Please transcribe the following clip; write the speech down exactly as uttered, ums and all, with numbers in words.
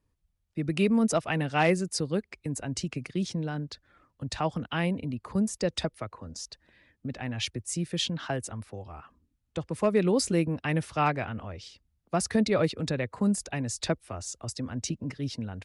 Wir begeben uns auf eine Reise zurück ins antike Griechenland und tauchen ein in die Kunst der Töpferkunst mit einer spezifischen Halsamphora. Doch bevor wir loslegen, eine Frage an euch. Was könnt ihr euch unter der Kunst eines Töpfers aus dem antiken Griechenland